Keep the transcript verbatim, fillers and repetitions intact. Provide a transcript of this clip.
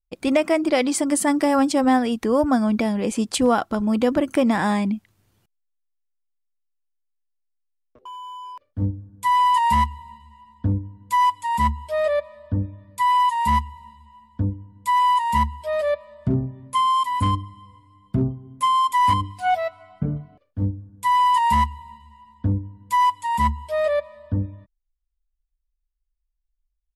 Tindakan tidak disangka-sangka haiwan comel itu mengundang reaksi cuak pemuda berkenaan.